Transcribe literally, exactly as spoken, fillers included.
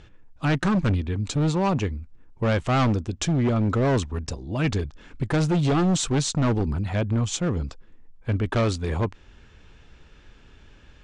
I accompanied him to his lodging, where I found that the two young girls were delighted because the young Swiss nobleman had no servant, and because they hoped